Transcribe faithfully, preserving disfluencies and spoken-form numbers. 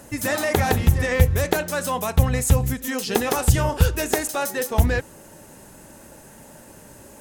L'égalité, l'égal présent va-t-on laisser aux futures générations des espaces déformés?